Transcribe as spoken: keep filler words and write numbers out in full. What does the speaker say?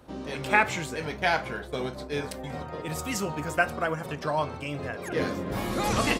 in it the, captures in it. the capture, so it's, it is feasible. It is feasible because that's what I would have to draw on the gamepad. Yes. Okay.